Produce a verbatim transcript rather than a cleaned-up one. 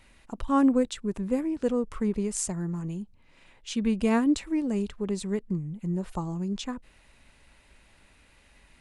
upon which, with very little previous ceremony, she began to relate what is written in the following chapter.